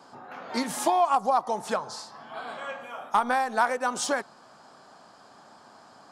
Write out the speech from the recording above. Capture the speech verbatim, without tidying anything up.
Il faut avoir confiance. Amen. La rédemption est